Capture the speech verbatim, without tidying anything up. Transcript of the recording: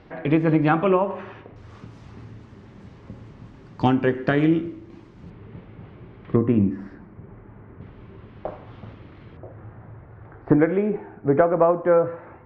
It is an example of contractile proteins. Similarly, we talk about uh,